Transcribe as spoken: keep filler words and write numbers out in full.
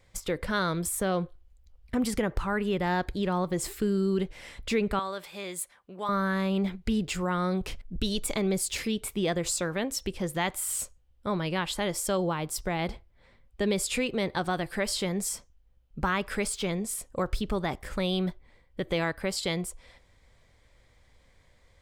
sister comes. So I'm just going to party it up, eat all of his food, drink all of his wine, be drunk, beat and mistreat the other servants, because that's, oh my gosh, that is so widespread. The mistreatment of other Christians by Christians or people that claim that they are Christians.